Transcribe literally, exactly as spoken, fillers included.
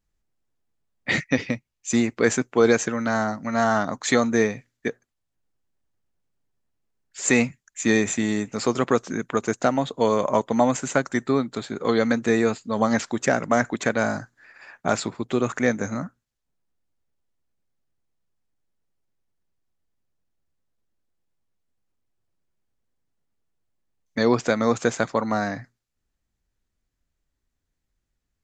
Sí, pues esa podría ser una, una opción de, de- sí, si, si nosotros prote- protestamos o, o tomamos esa actitud, entonces obviamente ellos nos van a escuchar, van a escuchar a, a sus futuros clientes, ¿no? Me gusta, me gusta esa forma.